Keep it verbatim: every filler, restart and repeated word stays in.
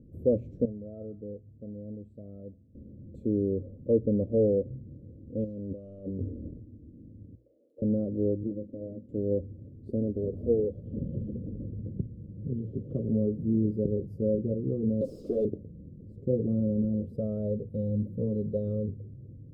flush trim router bit from the underside to open the hole, and um, and that will give us our actual centerboard hole. Just a couple more views of it. So I've got a really nice straight straight line on either side and filled it down